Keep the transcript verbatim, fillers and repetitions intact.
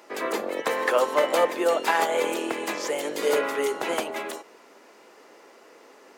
Cover up your eyes and everything.